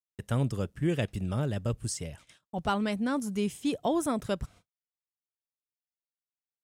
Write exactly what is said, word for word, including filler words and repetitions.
étendre plus rapidement la bas-poussière. On parle maintenant du défi Ose entreprendre.